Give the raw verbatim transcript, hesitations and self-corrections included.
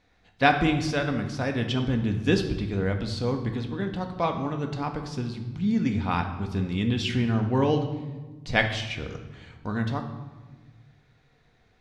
That being said, I'm excited to jump into this particular episode because we're going to talk about one of the topics that is really hot within the industry in our world, texture. We're going to talk